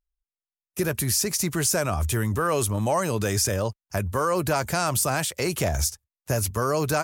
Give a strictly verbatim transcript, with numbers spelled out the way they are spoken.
Get up to sixty percent off during Burrow's Memorial Day sale at burrow.com slash ACAST. That's burrow.